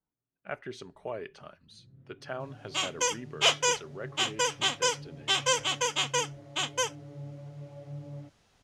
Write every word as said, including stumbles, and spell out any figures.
After some quiet times, the town has had a rebirth as a recreation destination.